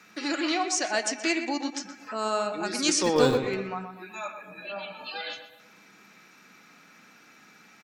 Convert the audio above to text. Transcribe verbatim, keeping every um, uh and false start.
Вернемся, а теперь будут э, огни святого Вильма.